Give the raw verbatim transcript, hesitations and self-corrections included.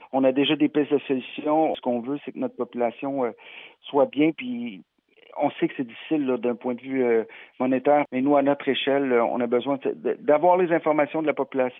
On a déjà des pistes de solutions. Ce qu'on veut, c'est que notre population euh, soit bien, puis on sait que c'est difficile là, d'un point de vue euh, monétaire, mais nous, à notre échelle, on a besoin de, d'avoir les informations de la population